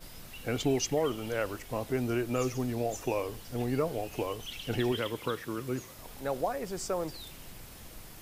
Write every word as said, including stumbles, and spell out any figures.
And it's a little smarter than the average pump in that it knows when you want flow and when you don't want flow. And here we have a pressure relief valve. Now, why is this so important?